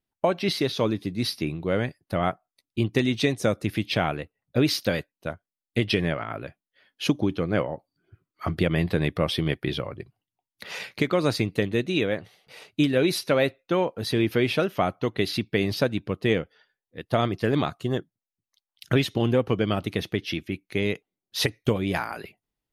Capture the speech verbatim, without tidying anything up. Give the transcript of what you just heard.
Oggi si è soliti distinguere tra intelligenza artificiale ristretta e generale, su cui tornerò ampiamente nei prossimi episodi. Che cosa si intende dire? Il ristretto si riferisce al fatto che si pensa di poter, eh, tramite le macchine, rispondere a problematiche specifiche settoriali.